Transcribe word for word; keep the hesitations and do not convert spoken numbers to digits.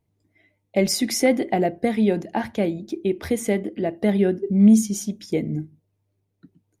Elle succède à la période archaïque et précède la période mississippienne.